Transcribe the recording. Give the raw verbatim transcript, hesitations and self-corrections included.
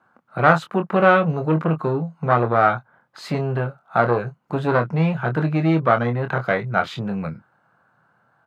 राजपुतफोरा मुगलफोरखौ मालवा, सिन्ध आरो गुजरातनि हादोरगिरि बानायनो थाखाय नारसिनदोंमोन।